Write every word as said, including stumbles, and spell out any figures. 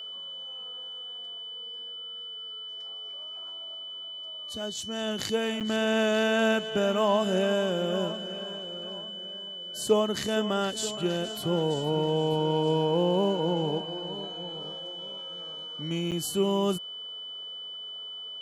چشم خیمه به راه سرخ مشک تو میسوز